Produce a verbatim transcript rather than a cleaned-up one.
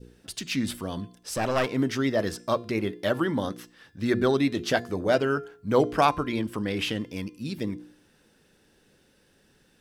to choose from, satellite imagery that is updated every month, the ability to check the weather, know property information, and even